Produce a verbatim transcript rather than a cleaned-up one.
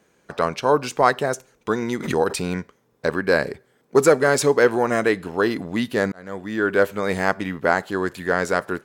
Locked On Chargers podcast, bringing you your team every day. What's up, guys? Hope everyone had a great weekend. I know we are definitely happy to be back here with you guys after